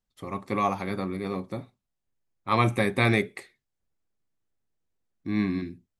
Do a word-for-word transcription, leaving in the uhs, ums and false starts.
اتفرجت له على حاجات قبل كده وبتاع. عمل تايتانيك. امم